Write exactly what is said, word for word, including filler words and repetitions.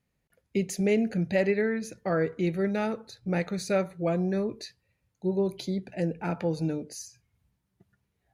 Its main competitors are Evernote, Microsoft OneNote, Google Keep, and Apple's Notes.